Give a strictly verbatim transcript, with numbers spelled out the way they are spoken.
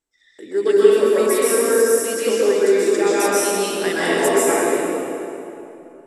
You're looking for resources, please feel free to reach out to me. I'm